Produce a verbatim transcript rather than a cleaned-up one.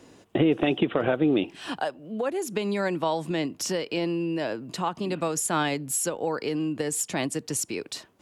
Hey, thank you for having me. Uh, what has been your involvement in uh, talking to both sides or in this transit dispute?